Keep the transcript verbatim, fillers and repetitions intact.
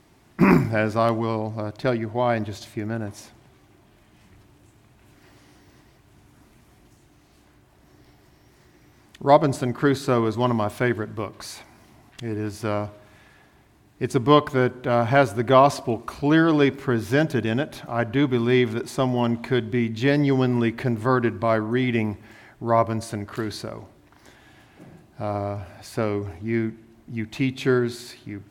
as I will uh, tell you why in just a few minutes. Robinson Crusoe is one of my favorite books. It is uh, it's a book that uh, has the gospel clearly presented in it. I do believe that someone could be genuinely converted by reading Robinson Crusoe. Uh, so you you teachers, you